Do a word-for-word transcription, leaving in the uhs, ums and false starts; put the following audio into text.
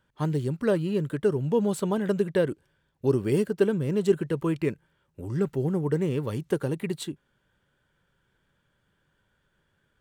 அந்த எம்ப்ளாயி என்கிட்ட ரொம்ப மோசமா நடந்துக்கிட்டாரு, ஒரு வேகத்துல மேனேஜர் கிட்ட போயிட்டேன், உள்ள போன உடனே வயித்த கலக்கிடுச்சு.